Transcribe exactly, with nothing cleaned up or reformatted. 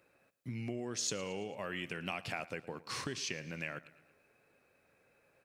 more so are either not Catholic or Christian than they are